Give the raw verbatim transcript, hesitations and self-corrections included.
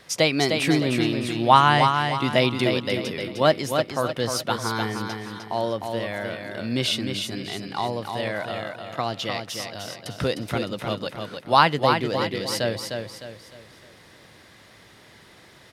Statement, Statement truly means, means why, why do they do what they do? They do? What is what the purpose, is the purpose behind, behind all of their uh, missions, missions and, and all of their uh, projects uh, to put in front of the public? Why do they do what they do? So,